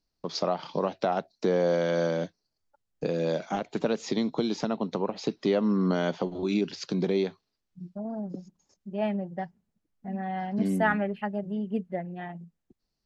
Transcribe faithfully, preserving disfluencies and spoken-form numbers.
بصراحة ورحت قعدت آه، آه، قعدت ثلاث سنين، كل سنة كنت بروح ست أيام آه، في أبو قير اسكندرية. الله، جامد ده. انا نفسي مم. اعمل الحاجة دي جدا يعني.